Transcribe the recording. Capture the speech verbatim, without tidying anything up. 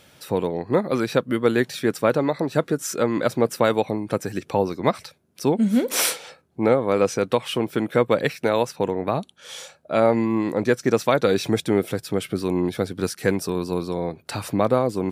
Herausforderung, ne? Also ich habe mir überlegt, ich will jetzt weitermachen. Ich habe jetzt ähm, erstmal zwei Wochen tatsächlich Pause gemacht, so, mhm. ne, weil das ja doch schon für den Körper echt eine Herausforderung war. Ähm, und jetzt geht das weiter. Ich möchte mir vielleicht zum Beispiel so ein, ich weiß nicht, ob ihr das kennt, so so so Tough Mudder, so ein